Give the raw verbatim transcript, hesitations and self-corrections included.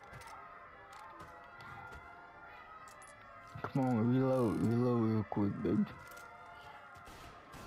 Come on, reload, reload real quick, baby.